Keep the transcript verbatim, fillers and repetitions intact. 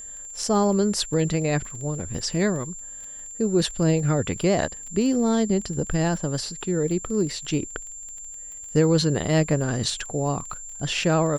Solomon, sprinting after one of his harem, who was playing hard to get, beelined into the path of a security police jeep. There was an agonized squawk, a shower